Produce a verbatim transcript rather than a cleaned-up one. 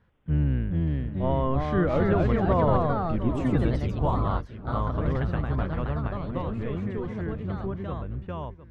嗯嗯哦是，而且我知道，比如去年的情况啊，啊很多人想买买票，但是买不到，原因就是听说这个门票。